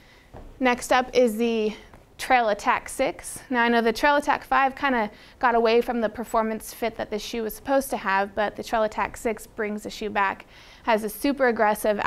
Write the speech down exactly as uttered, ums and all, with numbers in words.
Next up is the Trail Attack six. Now I know the Trail Attack five kind of got away from the performance fit that the shoe was supposed to have, but the Trail Attack six brings the shoe back. Has a super aggressive